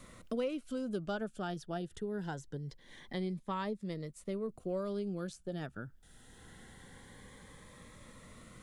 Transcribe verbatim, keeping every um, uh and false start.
Away flew the butterfly's wife to her husband, and in five minutes they were quarreling worse than ever.